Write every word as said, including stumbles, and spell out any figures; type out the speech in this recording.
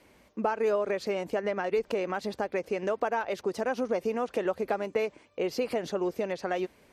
Barrio residencial de Madrid que más está creciendo, para escuchar a sus vecinos que lógicamente exigen soluciones al ayuntamiento.